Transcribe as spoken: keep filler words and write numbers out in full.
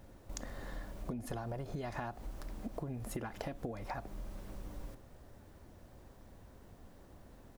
คุณศิระไม่ได้เฮียครับคุณศิระแค่ป่วยครับ